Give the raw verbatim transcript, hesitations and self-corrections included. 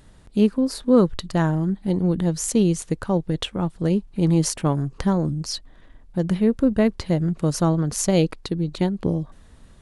Eagle swooped down and would have seized the culprit roughly in his strong talons, but the hoopoe begged him, for Solomon's sake, to be gentle.